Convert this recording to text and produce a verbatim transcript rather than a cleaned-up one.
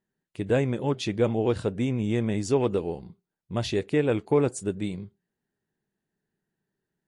כדאי מאוד שגם עורך הדין יהיה מאזור הדרום, מה שיקל על כל הצדדים.